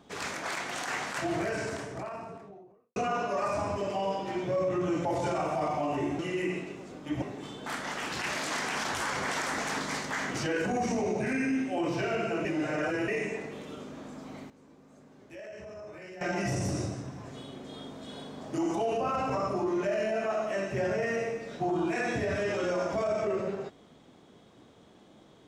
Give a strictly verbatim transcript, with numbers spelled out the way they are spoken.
le rassemblement du peuple de Corsaire Alpha Condé. J'ai toujours dit aux jeunes Sénégalais d'être réalistes, de combattre pour leur intérêt, pour l'intérêt de leur peuple.